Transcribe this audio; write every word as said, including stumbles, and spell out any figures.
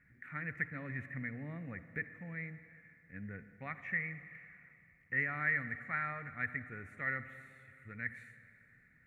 kind of technologies coming along, like Bitcoin and the blockchain, A I on the cloud. I think the startups for the next